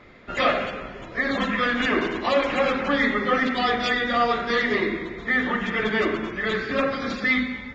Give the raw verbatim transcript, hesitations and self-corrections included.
Judge, here's what you're going to do. On the count of three with thirty-five million dollars Navy, here's what you're going to do. You're going to sit up in the seat